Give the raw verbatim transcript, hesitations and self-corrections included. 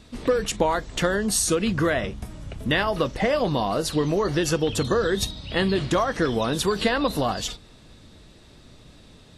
Birch bark turned sooty gray. Now the pale moths were more visible to birds, and the darker ones were camouflaged.